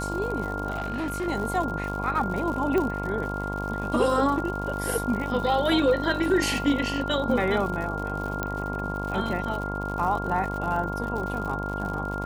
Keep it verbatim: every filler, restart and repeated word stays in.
七年的，六七年的，现在五十八，没有到六十。啊，没有。好吧，我以为他六十以上了。没有，没有，没有，没有，没有，没有。OK， 好，好，来，呃，最后正好，正好。